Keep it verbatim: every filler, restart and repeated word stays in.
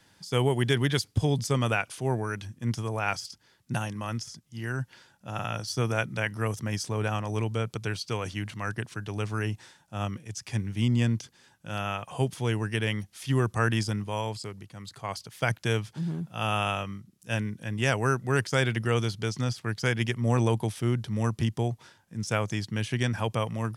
So what we did, we just pulled some of that forward into the last nine months, year, uh, so that that growth may slow down a little bit, but there's still a huge market for delivery. Um, it's convenient. Uh, hopefully we're getting fewer parties involved, so it becomes cost effective. Mm-hmm. Um, and, and yeah, we're, we're excited to grow this business. We're excited to get more local food to more people in Southeast Michigan, help out more